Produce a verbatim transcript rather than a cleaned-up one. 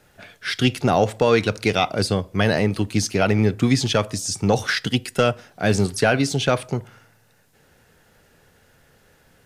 strikten Aufbau. Ich glaube, also mein Eindruck ist, gerade in der Naturwissenschaft ist es noch strikter als in Sozialwissenschaften.